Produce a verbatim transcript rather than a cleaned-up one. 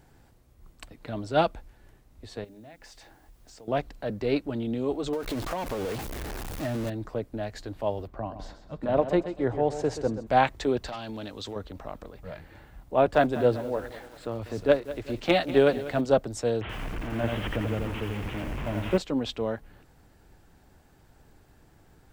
It comes up, you say next, select a date when you knew it was working properly, and then click next and follow the prompts. Okay. That'll, That'll take, take your whole system, system back to a time when it was working properly. Right. A lot of times it doesn't work. So if, it do, if you can't do it, and it comes up and says, a message comes up and says you can't system restore,